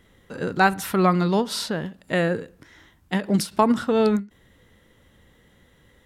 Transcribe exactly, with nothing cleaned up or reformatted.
Uh, laat het verlangen los. Uh, uh, ontspan gewoon.